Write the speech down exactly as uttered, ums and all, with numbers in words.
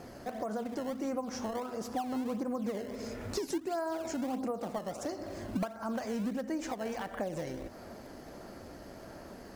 পর্যাবৃত্ত গতি এবং সরল স্পন্দন গতির মধ্যে কিছুটা শুধুমাত্র তফাৎ আছে, বাট আমরা এই দুটাতেই সবাই আটকায় যাই।